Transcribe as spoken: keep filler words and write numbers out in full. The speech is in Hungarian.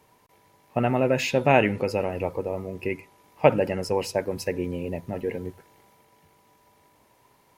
Ha nem a levessel, várjunk az aranylakodalmunkig, hadd legyen az országom szegényeinek nagy örömük!